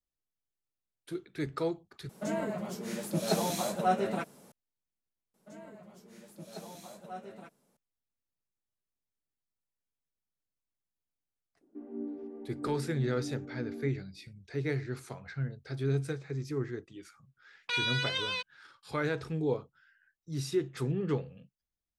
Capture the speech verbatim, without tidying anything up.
对对高对。对高司令这条线拍得非常清楚，他一开始是仿生人，他觉得在他这就是个底层，只能摆烂。后来他通过一些种种